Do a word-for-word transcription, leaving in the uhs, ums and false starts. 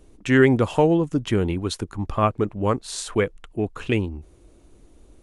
During the whole of the journey was the compartment once swept or clean.